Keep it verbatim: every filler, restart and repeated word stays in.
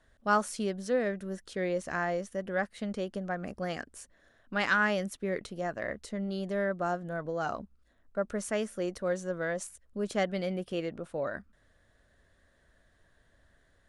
whilst he observed with curious eyes the direction taken by my glance, my eye and spirit together, turned neither above nor below, but precisely towards the verse which had been indicated before.